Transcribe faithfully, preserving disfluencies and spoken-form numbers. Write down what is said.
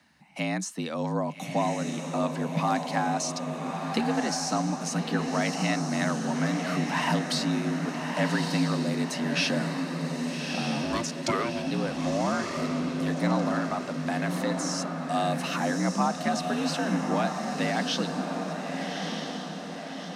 enhance the overall quality of your podcast. Think of it as some, it's like your right-hand man or woman who helps you with everything related to your show. Um, Let's dive into it more, and you're going to learn about the benefits of hiring a podcast producer and what they actually